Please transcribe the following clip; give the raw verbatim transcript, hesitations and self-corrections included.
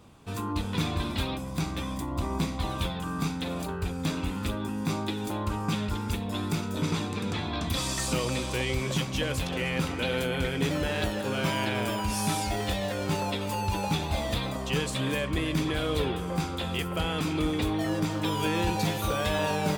Some things you just can't learn in math class. Just let me know if I'm moving too fast.